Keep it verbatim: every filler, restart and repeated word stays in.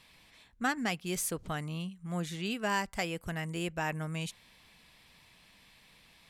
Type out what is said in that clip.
من مگی سوپانی، مجری و تهیه کننده برنامه